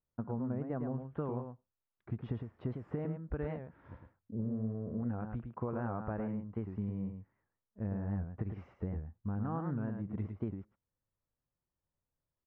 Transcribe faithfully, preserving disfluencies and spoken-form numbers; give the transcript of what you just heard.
una commedia molto che c'è c'è sempre un- una piccola parentesi eh, triste, ma non di tristezza